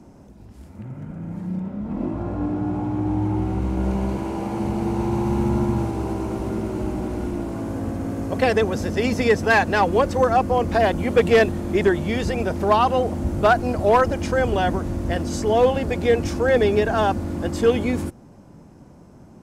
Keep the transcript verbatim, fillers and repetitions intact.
Okay, that was as easy as that. Now, once we're up on pad, you begin either using the throttle button or the trim lever and slowly begin trimming it up until you